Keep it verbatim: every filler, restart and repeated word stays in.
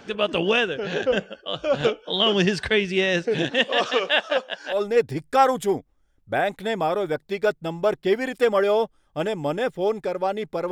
about the weather along with his crazy ass. ઓલને ધિક્કારું છું. બેંકને મારો વ્યક્તિગત નંબર કેવી રીતે મળ્યો અને મને ફોન કરવાની પરવાનગી